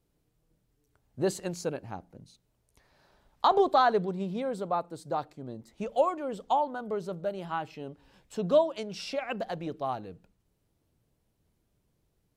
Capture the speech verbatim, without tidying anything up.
This incident happens. Abu Talib, when he hears about this document, he orders all members of Bani Hashim to go in Shi'b Abi Talib.